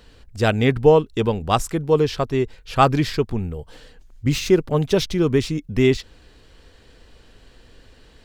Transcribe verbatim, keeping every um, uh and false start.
যা নেটবল এবং বাস্কেটবলের সাথে সাদৃশ্যপূর্ণ। বিশ্বের পঞ্চাশটিরও বেশি দেশ